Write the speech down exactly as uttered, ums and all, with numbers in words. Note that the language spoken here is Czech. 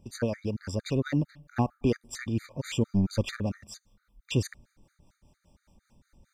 jeden za červen a pět celých osm za červenec. Česk.